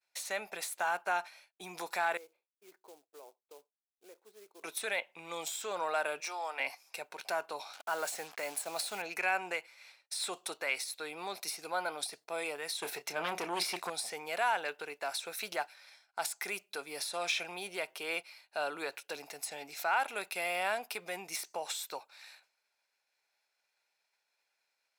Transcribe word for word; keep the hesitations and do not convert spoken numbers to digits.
sempre stata invocare il complotto. Le accuse di corruzione non sono la ragione che ha portato alla sentenza, ma sono il grande sottotesto. In molti si domandano se poi adesso effettivamente lui si consegnerà alle autorità. Sua figlia ha scritto via social media che uh, lui ha tutta l'intenzione di farlo e che è anche ben disposto